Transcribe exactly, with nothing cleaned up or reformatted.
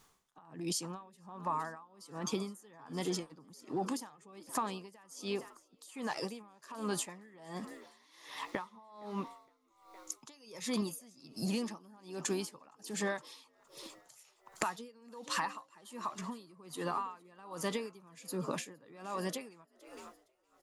啊、呃、旅行啊，我喜欢玩，然后我喜欢贴近自然的这些东西。我不想说放一个假期去哪个地方看到的全是人，然后这个也是你自己一定程度上的一个追求了，就是把这些东西都排好排序好之后，你就会觉得啊，原来我在这个地方是最合适的，原来我在这个地方在这个地方